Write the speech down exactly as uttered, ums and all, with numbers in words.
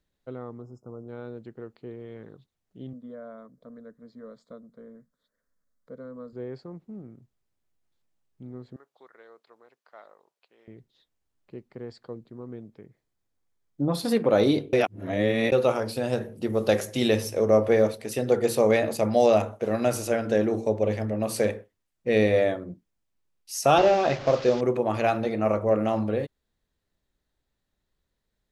Hablábamos esta mañana, yo creo que India también ha crecido bastante, pero además de eso, hmm, no se me ocurre otro mercado que, que crezca últimamente. No sé si por ahí eh, otras acciones de tipo textiles europeos, que siento que eso ve, o sea, moda, pero no necesariamente de lujo, por ejemplo, no sé. Eh, Zara es parte de un grupo más grande que no recuerdo el nombre.